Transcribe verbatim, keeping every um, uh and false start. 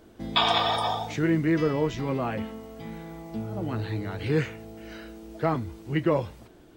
Shooting beaver holds you alive. I don't want to hang out here. Come, we go.